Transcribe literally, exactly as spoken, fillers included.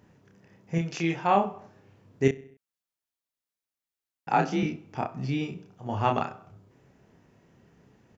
Heng Chee How David Haji Mohamad